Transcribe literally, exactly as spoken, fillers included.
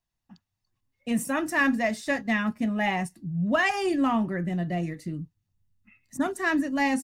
And sometimes that shutdown can last way longer than a day or two. Sometimes it lasts